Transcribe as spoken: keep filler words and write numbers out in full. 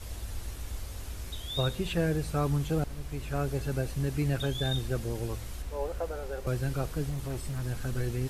Bakı şəhəri Sabunçu rayonu Pirşağı qəsəbəsində bir nəfər dənizdə boğulub. Doğru xəbər Azərbaycan Qafqaz İnfo İstinadən xəbər verir.